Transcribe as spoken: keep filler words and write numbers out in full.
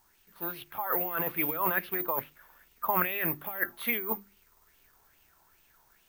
So this is part one, if you will. Next week I'll culminate in part two.